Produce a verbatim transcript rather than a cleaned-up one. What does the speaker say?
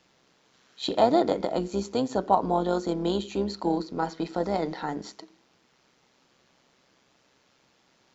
she added that the existing support models in mainstream schools must be further enhanced